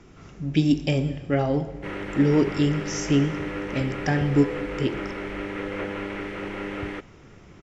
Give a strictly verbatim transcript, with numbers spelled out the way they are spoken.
B N Rao, Low Ing Sing and Tan Boon Teik.